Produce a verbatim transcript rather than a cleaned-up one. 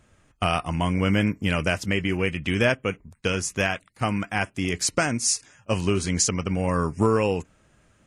uh, among women, you know, that's maybe a way to do that. But does that come at the expense of losing some of the more rural